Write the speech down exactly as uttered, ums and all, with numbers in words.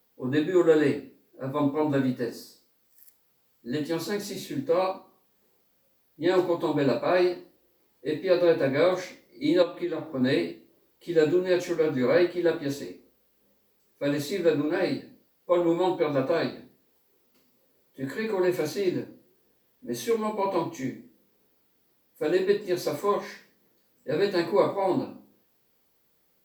Au début, on allait, avant de prendre la vitesse. Nous étions cinq six sultans, il y en a qui tombaient la paille, et puis à droite à gauche, il y en a qui la reprenaient, qui la donnaient à Tchoula du Rail, qui la piaçait. Il fallait suivre la dounaille, pas le moment de perdre la taille. Tu crées qu'on est facile, mais sûrement pas tant que tu. Fallait bien tenir sa fourche, il y avait un coup à prendre.